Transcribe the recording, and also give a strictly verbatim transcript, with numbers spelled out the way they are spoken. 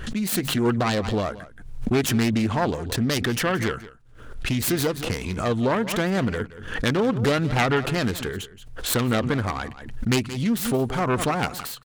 be secured by a plug, which may be hollowed to make a charger. Pieces of cane of large diameter and old gunpowder canisters sewn up in hide make useful powder flasks.